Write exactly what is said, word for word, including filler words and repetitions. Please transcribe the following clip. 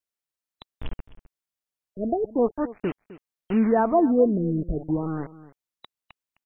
Yɛbɛkɔ ɔkye nduaba yie ma nkaduama.